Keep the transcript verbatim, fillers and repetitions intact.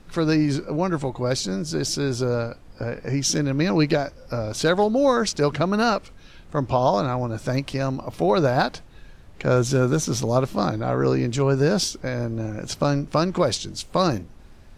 for these wonderful questions. This is uh, uh, he sent them in. We got uh, several more still coming up from Paul, and I want to thank him for that, because uh, this is a lot of fun. I really enjoy this, and uh, it's fun, fun questions, fun.